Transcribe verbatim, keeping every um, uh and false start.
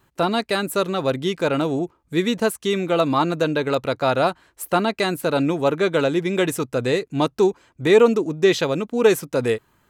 ಸ್ತನ ಕ್ಯಾನ್ಸರ್ನ ವರ್ಗೀಕರಣವು ವಿವಿಧ ಸ್ಕೀಮ್ಗಳ ಮಾನದಂಡಗಳ ಪ್ರಕಾರ ಸ್ತನ ಕ್ಯಾನ್ಸರ್ ಅನ್ನು ವರ್ಗಗಳಲ್ಲಿ ವಿಂಗಡಿಸುತ್ತದೆ ಮತ್ತು ಬೇರೊಂದು ಉದ್ದೇಶವನ್ನು ಪೂರೈಸುತ್ತದೆ.